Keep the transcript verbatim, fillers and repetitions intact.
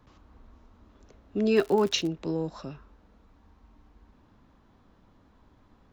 мне очень плохо